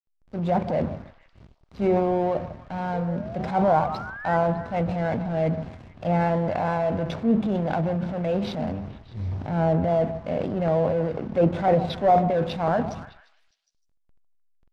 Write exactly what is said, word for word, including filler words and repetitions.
subjected to um, the cover-ups of Planned Parenthood and uh, the tweaking of information uh, that, uh, you know, they try to scrub their charts